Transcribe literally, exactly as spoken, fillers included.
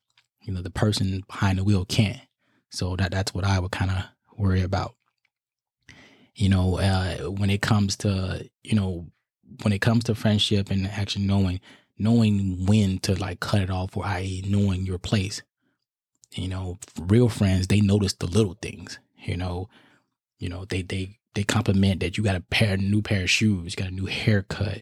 you know, the person behind the wheel can't. So that that's what I would kind of worry about. You know, uh, when it comes to, you know, when it comes to friendship and actually knowing, knowing when to like cut it off, or that is knowing your place. You know, real friends, they notice the little things, you know, you know, they, they, they compliment that you got a pair, new pair of shoes, got a new haircut,